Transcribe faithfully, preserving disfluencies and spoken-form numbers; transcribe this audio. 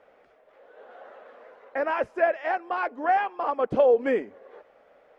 And I said, and my grandmama told me.